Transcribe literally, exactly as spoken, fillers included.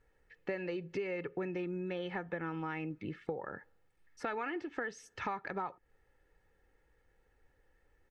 than they did when they may have been online before. So I wanted to first talk about